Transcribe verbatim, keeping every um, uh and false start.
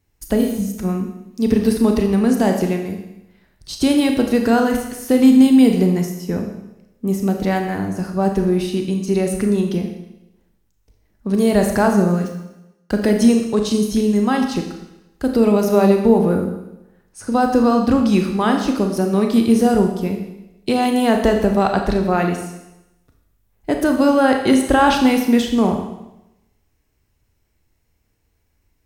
строительством, не предусмотренным издателями. Чтение подвигалось с солидной медленностью, несмотря на захватывающий интерес книги. В ней рассказывалось, как один очень сильный мальчик, которого звали Бовою, схватывал других мальчиков за ноги и за руки, и они от этого отрывались. Это было и страшно, и смешно.